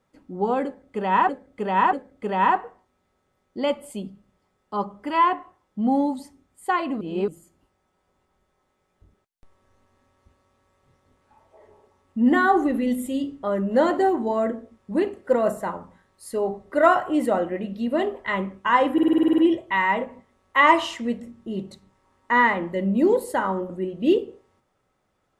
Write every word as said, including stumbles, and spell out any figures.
Word crab, crab, crab. Let's see. A crab moves sideways. Now we will see another word with cr sound. So cr is already given and I will add ash with it. And the new sound will be